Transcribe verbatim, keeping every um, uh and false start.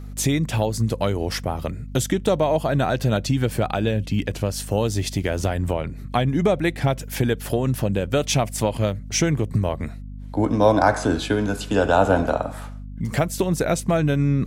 zehntausend Euro sparen. Es gibt aber auch eine Alternative für alle, die etwas vorsichtiger sein wollen. Einen Überblick hat Philipp Frohn von der Wirtschaftswoche. Schönen guten Morgen. Guten Morgen, Axel. Schön, dass ich wieder da sein darf. Kannst du uns erstmal einen